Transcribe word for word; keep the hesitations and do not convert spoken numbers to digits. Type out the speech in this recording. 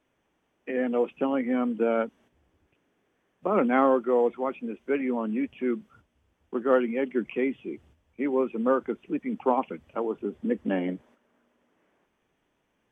and I was telling him that about an hour ago I was watching this video on YouTube regarding Edgar Cayce. He was America's Sleeping Prophet. That was his nickname.